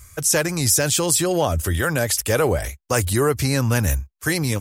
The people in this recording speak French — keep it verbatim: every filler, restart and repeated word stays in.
Setting essentials you'll want for your next getaway, like European linen, premium